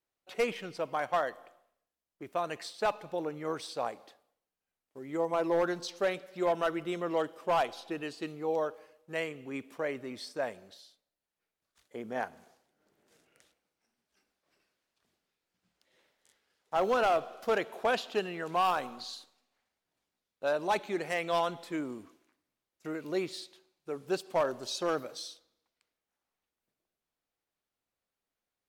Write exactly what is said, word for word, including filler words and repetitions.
meditations of my heart be found acceptable in your sight. For you are my Lord and strength. You are my Redeemer, Lord Christ. It is in your name we pray these things. Amen. I want to put a question in your minds that I'd like you to hang on to through at least the, this part of the service.